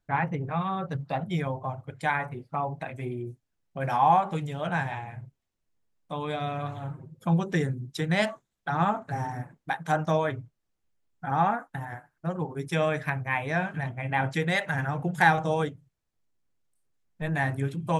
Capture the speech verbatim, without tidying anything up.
Gái thì nó tính toán nhiều, còn con trai thì không. Tại vì hồi đó tôi nhớ là tôi ờ, không có tiền trên net. Đó là bạn thân tôi, đó là nó rủ đi chơi hàng ngày á, là ngày nào chơi net là nó cũng khao tôi, nên là giữa chúng tôi